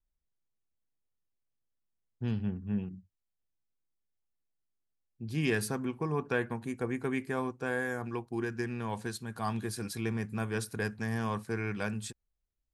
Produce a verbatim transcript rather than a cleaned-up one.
हम्म हम्म हम्म। जी ऐसा बिल्कुल होता है, क्योंकि कभी कभी क्या होता है, हम लोग पूरे दिन ऑफिस में काम के सिलसिले में इतना व्यस्त रहते हैं, और फिर लंच